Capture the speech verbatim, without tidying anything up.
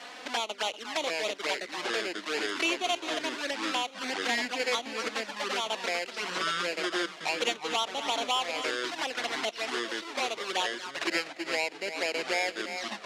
ഇന്നലെ ശ്രീധരപീഡനം മൂലമുള്ള ആത്മഹത്യാണെന്ന് കിരൺകുമാറിന്റെ പരമാവധി നൽകണമെന്ന് കോടതിയിലാണ്.